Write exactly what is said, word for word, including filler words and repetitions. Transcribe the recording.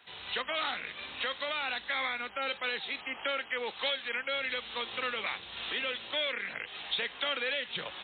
Chocobar, Chocobar acaba de anotar para el City Torque, buscó el de honor y lo encontró, no va. Vino el córner, sector derecho.